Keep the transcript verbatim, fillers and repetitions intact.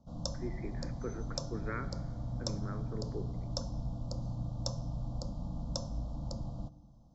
lícits per exposar animals al públic.